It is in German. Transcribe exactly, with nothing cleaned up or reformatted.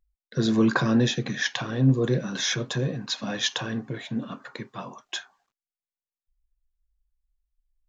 Das vulkanische Gestein wurde als Schotter in zwei Steinbrüchen abgebaut.